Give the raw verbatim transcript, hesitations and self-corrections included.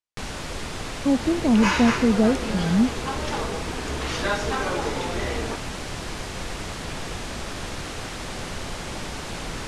I think I had better wait then.